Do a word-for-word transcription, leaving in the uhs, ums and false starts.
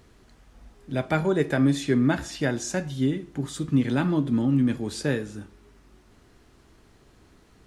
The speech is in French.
La parole est à Monsieur Martial Saddier, pour soutenir l'amendement numéro seize.